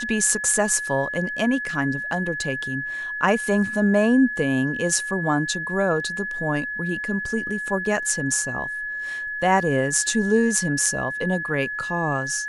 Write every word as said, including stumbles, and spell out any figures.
to be successful in any kind of undertaking, I think the main thing is for one to grow to the point where he completely forgets himself. That is, to lose himself in a great cause.